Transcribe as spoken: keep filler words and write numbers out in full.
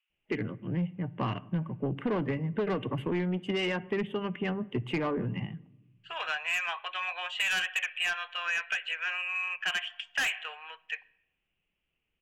てるのとね、やっぱなんかこうプロでね、プロとかそういう道でやってる人のピアノって違うよね。そうだね。まあ子供が教えられてるピアノとやっぱり自分から弾きたいと思って